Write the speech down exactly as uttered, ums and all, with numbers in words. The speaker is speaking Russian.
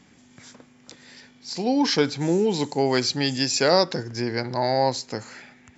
слушать музыку восьмидесятых девяностых